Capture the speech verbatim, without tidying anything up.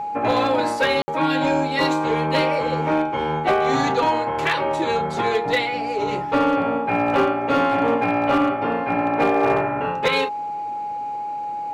I was saying for you yesterday, and you don't count till today.